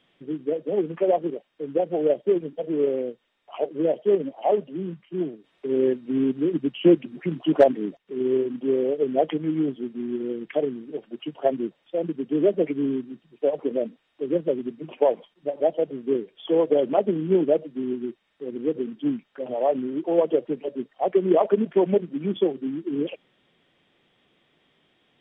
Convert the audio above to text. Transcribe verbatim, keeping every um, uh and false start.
That is in South Africa, and therefore we are saying that uh, we are saying how do we improve uh, the, the trade between the two countries, and, uh, and how can we use the uh, currency of the two countries? So that's like the, the South African, that's like the big fault. That, that's what is there. So there's nothing new that the, the the President doing around. All what I think that is how can we how can we promote the use of the uh,